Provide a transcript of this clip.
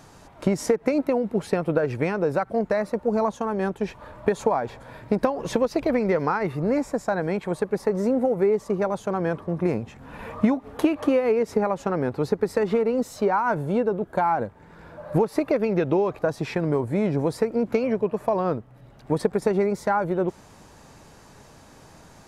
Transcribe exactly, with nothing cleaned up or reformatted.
que setenta e um por cento das vendas acontecem por relacionamentos pessoais. Então, se você quer vender mais, necessariamente você precisa desenvolver esse relacionamento com o cliente. E o que que é esse relacionamento? Você precisa gerenciar a vida do cara. Você que é vendedor, que está assistindo meu vídeo, você entende o que eu estou falando. Você precisa gerenciar a vida do